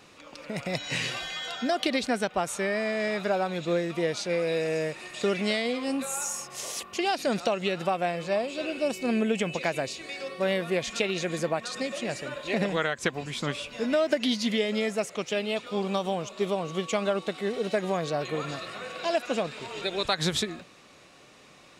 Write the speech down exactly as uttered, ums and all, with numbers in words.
No kiedyś na zapasy, w Radomiu były, wiesz, turniej, więc przyniosłem w torbie dwa węże, żeby po prostu ludziom pokazać, bo wiesz, chcieli, żeby zobaczyć, no i przyniosłem. Jaka była reakcja publiczności? No takie zdziwienie, zaskoczenie, kurno wąż, ty wąż, wyciąga rutek, rutek wąża, kurno, ale w porządku. I to było tak, że... Przy...